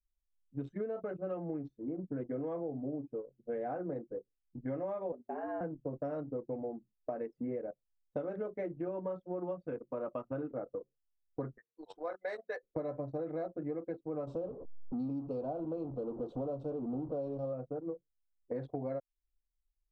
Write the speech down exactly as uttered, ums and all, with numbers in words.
Yo soy una persona muy simple, yo no hago mucho, realmente. Yo no hago tanto, tanto como pareciera. ¿Sabes lo que yo más suelo hacer para pasar el rato? Porque usualmente para pasar el rato yo lo que suelo hacer, literalmente lo que suelo hacer y nunca he dejado de hacerlo, es jugar.